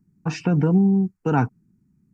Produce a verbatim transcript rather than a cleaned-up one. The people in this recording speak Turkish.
Başladım, bırak.